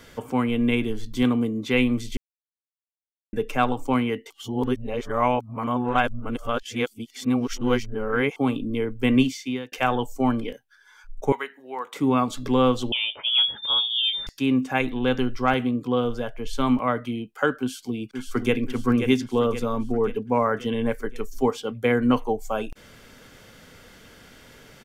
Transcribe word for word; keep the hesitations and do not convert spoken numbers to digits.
California natives, gentleman James J. The California point near Benicia, California. Corbett wore two-ounce gloves, skin-tight leather driving gloves after some argued purposely forgetting to bring his gloves on board the barge in an effort to force a bare-knuckle fight.